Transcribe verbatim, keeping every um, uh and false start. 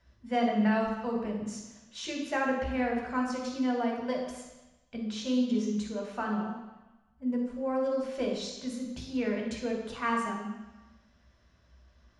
Then a mouth opens, shoots out a pair of concertina-like lips, and changes into a funnel, and the poor little fish disappear into a chasm.